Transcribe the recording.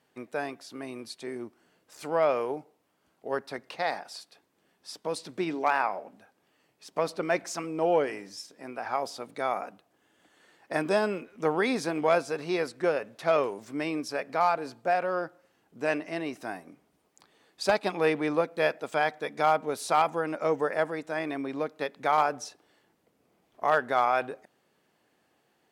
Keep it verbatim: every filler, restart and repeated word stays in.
Thanks means to throw or to cast. It's supposed to be loud. It's supposed to make some noise in the house of God. And then the reason was that he is good. Tov means that God is better than anything. Secondly, we looked at the fact that God was sovereign over everything, and we looked at God's, our God,